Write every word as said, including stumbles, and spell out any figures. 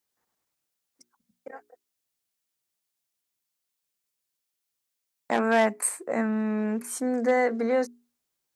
Evet, emm, şimdi biliyorsun